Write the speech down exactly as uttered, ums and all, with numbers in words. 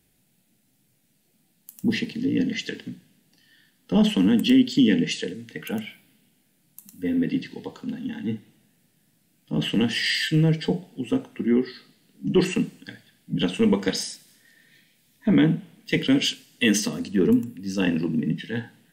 Bu şekilde yerleştirdim. Daha sonra C iki'yi yerleştirelim tekrar. Beğenmediydik o bakımdan yani. Daha sonra şunlar çok uzak duruyor. Dursun. Evet. Biraz sonra bakarız. Hemen tekrar en sağa gidiyorum. Design Rule Manager'e.